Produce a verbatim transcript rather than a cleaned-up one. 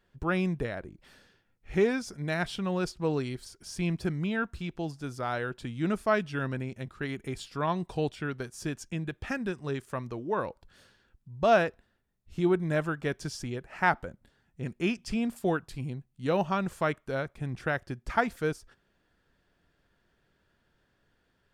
Brain Daddy. His nationalist beliefs seem to mirror people's desire to unify Germany and create a strong culture that sits independently from the world. But he would never get to see it happen. In eighteen fourteen, Johann Fichte contracted typhus